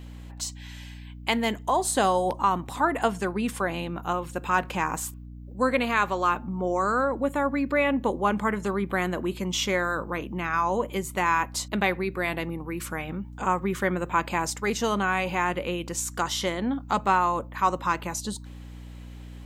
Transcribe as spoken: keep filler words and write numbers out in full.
And then also um, part of the reframe of the podcast, we're going to have a lot more with our rebrand, but one part of the rebrand that we can share right now is that, and by rebrand, I mean reframe, uh, reframe of the podcast. Rachel and I had a discussion about how the podcast is